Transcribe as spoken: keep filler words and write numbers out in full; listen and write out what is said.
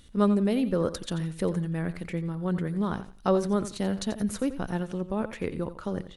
Among the many billets which I have filled in America during my wandering life, I was once janitor and sweeper at a laboratory at York College.